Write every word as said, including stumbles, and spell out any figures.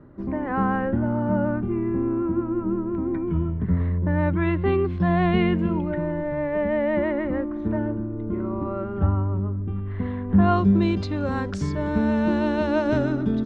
Say I love you. Everything fades away except your love. Help me to accept